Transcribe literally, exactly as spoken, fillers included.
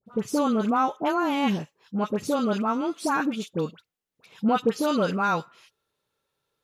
Uma pessoa normal, ela erra. Uma pessoa normal não sabe de tudo. Uma pessoa normal